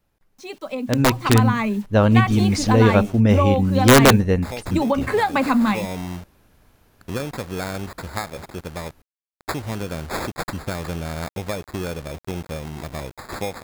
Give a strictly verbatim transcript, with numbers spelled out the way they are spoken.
ชีพตัวเองคือต้องทำอะไรหน้าที่คืออะไรโลคืออะไรอยู่บนเครื่องไปทำไมLength of land to harvest is about two hundred sixty thousand naira over a period of I think um, about four